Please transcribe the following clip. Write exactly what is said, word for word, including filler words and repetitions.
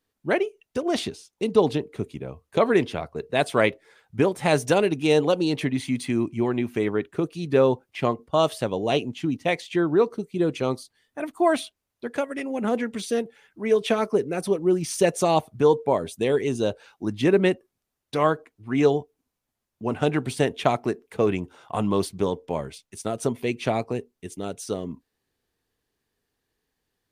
Ready? Delicious, indulgent cookie dough covered in chocolate. That's right. Built has done it again. Let me introduce you to your new favorite. Cookie dough chunk puffs have a light and chewy texture, real cookie dough chunks. And of course, they're covered in one hundred percent real chocolate. And that's what really sets off Built Bars. There is a legitimate, dark, real one hundred percent chocolate coating on most Built Bars. It's not some fake chocolate. It's not some